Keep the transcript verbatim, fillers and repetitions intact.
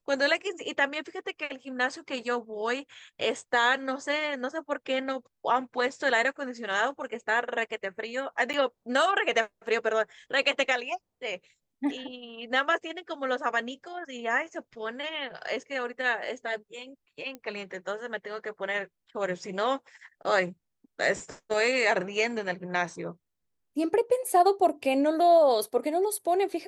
Cuando la quince- y también fíjate que el gimnasio que yo voy está, no sé, no sé por qué no han puesto el aire acondicionado porque está requete frío, ah, digo, no requete frío, perdón, requete caliente. Y nada más tienen como los abanicos y ay, se pone, es que ahorita está bien, bien caliente, entonces me tengo que poner shorts, si no, ay, estoy ardiendo en el gimnasio. Siempre he pensado por qué no los, por qué no los ponen. Fíjate